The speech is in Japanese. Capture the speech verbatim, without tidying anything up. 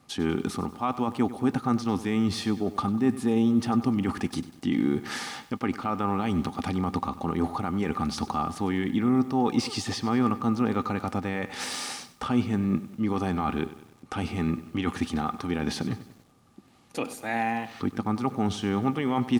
そのパート分けを超えた感じの全員集合感で全員ちゃんと魅力的っていうやっぱり体のラインとか谷間とかこの横から見える感じとかそういういろいろと意識してしまうような感じの描かれ方で大変見応えのある大変魅力的な扉でしたね。そうですね。といった感じの今週本当にワンピー